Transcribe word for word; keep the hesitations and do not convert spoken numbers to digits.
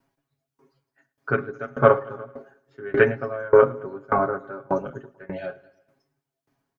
Кыргыттар хорохторо, Света Николаева тугу саҥарарда ону үтүктэн иһэллэр